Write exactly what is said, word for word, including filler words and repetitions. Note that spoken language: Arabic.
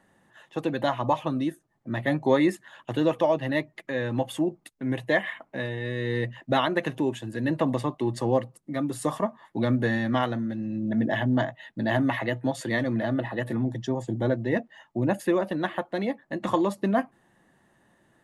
الشاطئ بتاعها بحر نظيف، مكان كويس، هتقدر تقعد هناك آه، مبسوط مرتاح. آه، بقى عندك التو اوبشنز، ان انت انبسطت وتصورت جنب الصخره وجنب معلم من من اهم من اهم حاجات مصر يعني، ومن اهم الحاجات اللي ممكن تشوفها في البلد ديت. ونفس الوقت الناحيه التانيه انت خلصت النهر